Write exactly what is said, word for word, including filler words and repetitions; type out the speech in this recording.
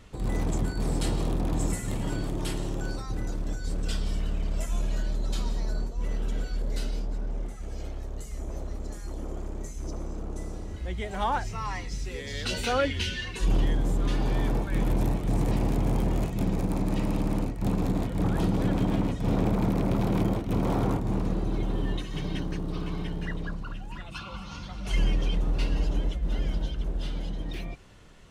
They getting hot? Yeah. The sun? Yeah, the sun is playing.